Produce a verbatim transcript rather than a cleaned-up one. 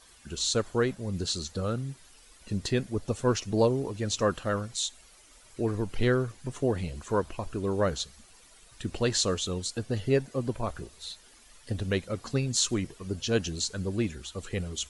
Just separate when this is done, content with the first blow against our tyrants, or to prepare beforehand for a popular rising, to place ourselves at the head of the populace, and to make a clean sweep of the judges and the leaders of Hanno's